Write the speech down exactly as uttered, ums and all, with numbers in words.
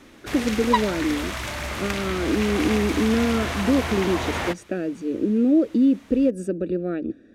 Заболевание на доклинической стадии, но и предзаболевание.